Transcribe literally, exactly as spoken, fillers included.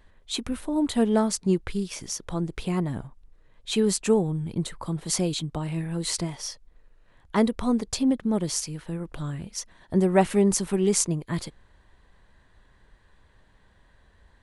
She performed her last new pieces upon the piano. She was drawn into conversation by her hostess, and upon the timid modesty of her replies and the reverence of her listening attitude,